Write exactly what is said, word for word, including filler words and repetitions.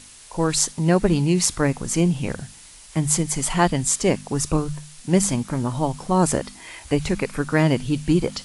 Of course, nobody knew Sprague was in here, and since his hat and stick was both missing from the hall closet, they took it for granted he'd beat it.